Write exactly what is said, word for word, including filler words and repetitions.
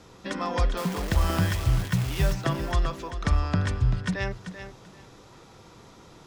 My water to wine. Yes, I'm one of a kind.